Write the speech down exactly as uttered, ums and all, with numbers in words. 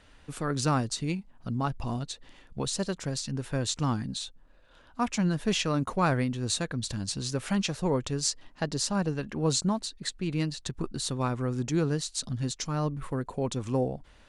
for anxiety, on my part, was set at rest in the first lines. After an official inquiry into the circumstances, the French authorities had decided that it was not expedient to put the survivor of the duelists on his trial before a court of law.